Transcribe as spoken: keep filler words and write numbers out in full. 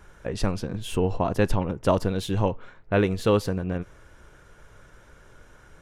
来向神说话，在早晨的时候来领受神的能力。